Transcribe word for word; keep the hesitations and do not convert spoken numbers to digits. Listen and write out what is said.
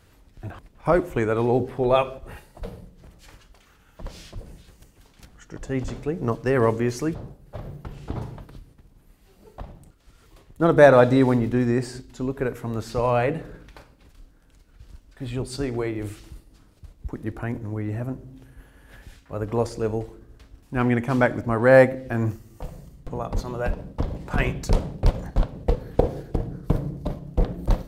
And hopefully that'll all pull up strategically, not there obviously. Not a bad idea when you do this to look at it from the side, because you'll see where you've put your paint and where you haven't by the gloss level. Now I'm going to come back with my rag and pull up some of that paint.